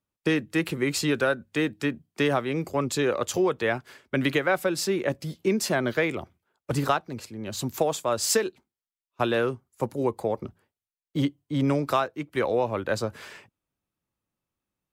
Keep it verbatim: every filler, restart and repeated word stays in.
Det, det kan vi ikke sige, og der, det, det, det har vi ingen grund til at tro, at det er. Men vi kan i hvert fald se, at de interne regler og de retningslinjer, som forsvaret selv har lavet for brug af kortene, i, i nogen grad ikke bliver overholdt. Altså,